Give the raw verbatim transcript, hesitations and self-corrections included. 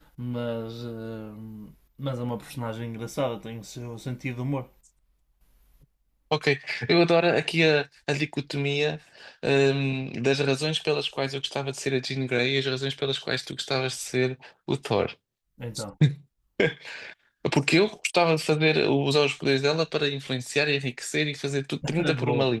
Mas, uh, mas é uma personagem engraçada, tem o seu sentido de humor. Ok, eu adoro aqui a, a dicotomia, hum, das razões pelas quais eu gostava de ser a Jean Grey e as razões pelas quais tu gostavas de ser o Thor. Então, Porque eu gostava de fazer, usar os poderes dela para influenciar, enriquecer e fazer tudo trinta por uma boa.